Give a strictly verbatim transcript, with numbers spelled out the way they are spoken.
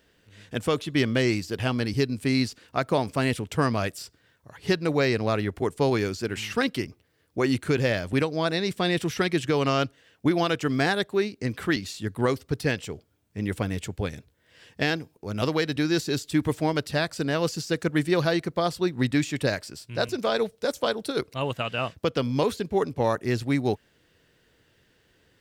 And folks, you'd be amazed at how many hidden fees, I call them financial termites, are hidden away in a lot of your portfolios that are shrinking what you could have. We don't want any financial shrinkage going on. We want to dramatically increase your growth potential in your financial plan. And another way to do this is to perform a tax analysis that could reveal how you could possibly reduce your taxes. Mm-hmm. That's vital. That's vital too. Oh, without doubt. But the most important part is we will